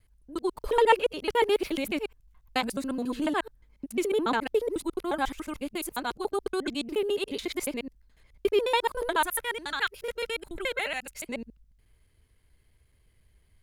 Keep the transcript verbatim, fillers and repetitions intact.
দুঃখ লাগে এটা দেখলে একজন মহিলা যিনি মার্কিন যুক্তরাষ্ট্রে স্নাতকোত্তর ডিগ্রি নিয়ে এসেছেন তিনি এখন রাস্তায় না খেতে ঘুরে বেড়াচ্ছেন।